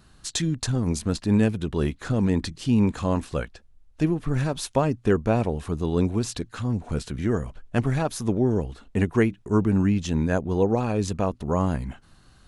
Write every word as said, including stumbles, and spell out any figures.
Two tongues must inevitably come into keen conflict. They will perhaps fight their battle for the linguistic conquest of Europe, and perhaps of the world, in a great urban region that will arise about the Rhine.